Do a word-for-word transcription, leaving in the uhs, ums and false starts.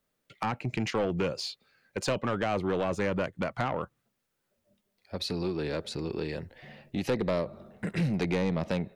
I can control this. It's helping our guys realize they have that, that power. Absolutely, absolutely. And you think about the game, I think